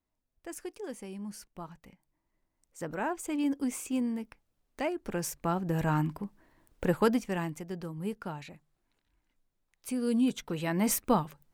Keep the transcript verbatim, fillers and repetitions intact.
та схотілося йому спати. Забрався він у сінник та й проспав до ранку. Приходить вранці додому і каже: «Цілу нічку я не спав.